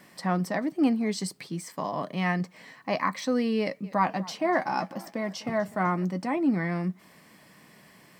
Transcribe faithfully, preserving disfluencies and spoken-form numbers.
tone. So everything in here is just peaceful. And I actually brought a chair up, a spare chair from the dining room.